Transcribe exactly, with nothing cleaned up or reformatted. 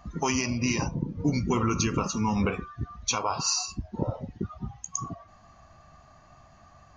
Hoy en día, un pueblo lleva su nombre: Chabás.